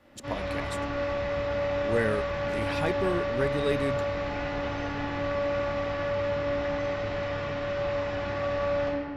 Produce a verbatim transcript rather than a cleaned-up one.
podcast, where the hyper-regulated